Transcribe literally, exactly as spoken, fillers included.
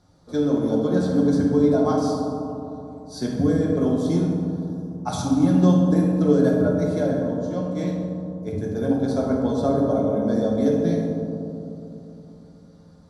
no obligatoria, sino que se puede ir a más. Se puede producir asumiendo dentro de la estrategia de producción que este, tenemos que ser responsables para con el medio ambiente